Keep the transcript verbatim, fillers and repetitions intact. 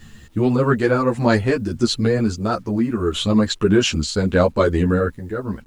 You will never get out of my head that this man is not the leader of some expedition sent out by the American government.